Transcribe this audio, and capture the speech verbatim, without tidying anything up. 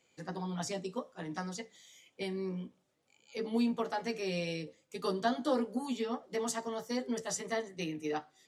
se está tomando un asiático, calentándose. Eh, es muy importante que, que con tanto orgullo demos a conocer nuestras señas de identidad.